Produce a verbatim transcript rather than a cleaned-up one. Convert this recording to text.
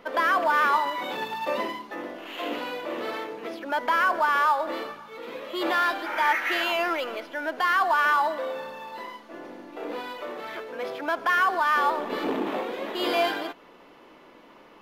Bow Wow. Mister Bow Wow. He nods without hearing. Mister Bow Wow. Mister Bow Wow. He lives with